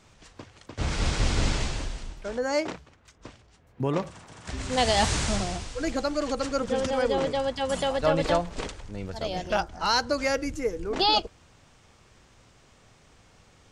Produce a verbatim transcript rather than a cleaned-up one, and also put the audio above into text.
टंडे भाई बोलो मैं गया नहीं खत्म करो खत्म करो फिर से बचाओ बचाओ बचाओ बचाओ बचाओ बचाओ नहीं बचा आ तो गया नीचे लूट